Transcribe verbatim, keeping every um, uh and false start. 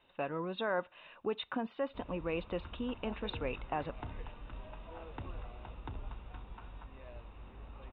Federal Reserve, which consistently raised its key interest rate as a